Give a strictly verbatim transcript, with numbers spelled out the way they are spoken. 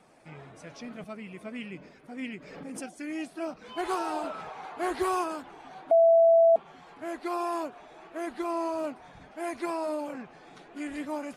Si accentra Favilli, Favilli, Favilli, pensa al sinistro, e gol! E gol! E gol! E gol! E gol! Il rigore